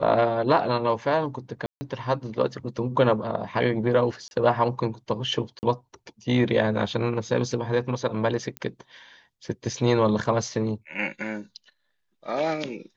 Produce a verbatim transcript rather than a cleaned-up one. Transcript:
فلا انا لو فعلا كنت كملت لحد دلوقتي كنت ممكن ابقى حاجه كبيره قوي في السباحه، ممكن كنت اخش بطولات كتير يعني، عشان انا سايب السباحه ديت مثلا بقالي سكه ست سنين ولا خمس سنين. م- م. اه